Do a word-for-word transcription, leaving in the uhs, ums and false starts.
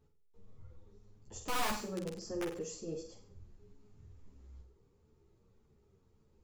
что нам сегодня посоветуешь съесть